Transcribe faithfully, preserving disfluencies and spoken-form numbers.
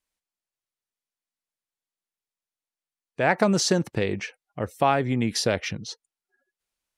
Back on the synth page are five unique sections.